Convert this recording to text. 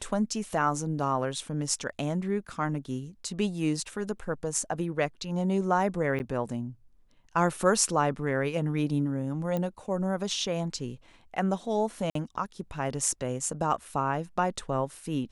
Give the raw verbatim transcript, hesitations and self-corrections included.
twenty thousand dollars from Mister Andrew Carnegie to be used for the purpose of erecting a new library building. Our first library and reading room were in a corner of a shanty, and the whole thing occupied a space about five by twelve feet.